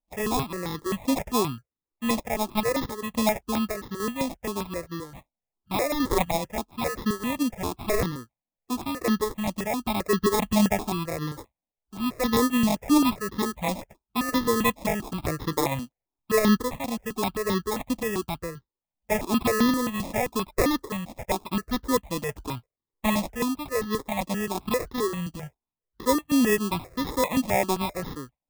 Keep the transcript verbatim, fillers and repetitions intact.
Hola, hola, Los trabajadores agrícolas plantan semillas todos los días. Mueven la vaca al subir y caucharme. Es un entorno natural para cultivar plantas sanitarias. Dice Goldie Natural Nutrition Trust, every plant and plan. La empresa recicla todo el plástico y el papel. Es un camino recycled electrons of el propio producto. A los clientes les gusta la comida fresca y limpia. Kunden mögen das frische und saubere Essen.